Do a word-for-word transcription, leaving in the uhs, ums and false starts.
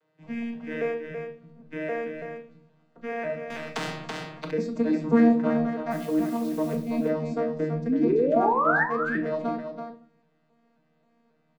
Today's brand actually comes from an email sent to Katie Johnny at gmail dot com.